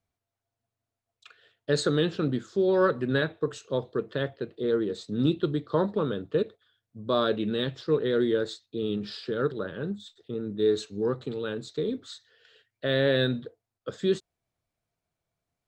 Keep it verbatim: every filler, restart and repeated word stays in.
As I mentioned before, the networks of protected areas need to be complemented by the natural areas in shared lands in these working landscapes. And a few